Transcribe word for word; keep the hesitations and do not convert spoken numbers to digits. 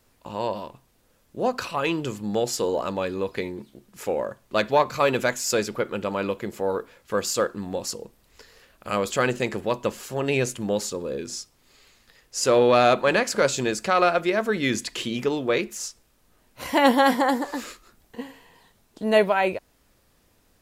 Oh, what kind of muscle am I looking for? Like, what kind of exercise equipment am I looking for for a certain muscle? And I was trying to think of what the funniest muscle is. So uh, my next question is, Calla, have you ever used Kegel weights? No, but I,